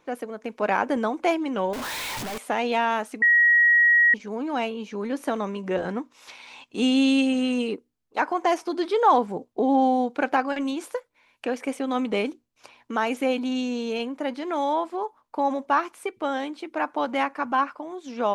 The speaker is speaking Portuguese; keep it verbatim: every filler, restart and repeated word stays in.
da segunda temporada, não terminou. Vai sair a segunda em junho, é em julho, se eu não me engano. E acontece tudo de novo. O protagonista, que eu esqueci o nome dele, mas ele entra de novo como participante para poder acabar com os jogos.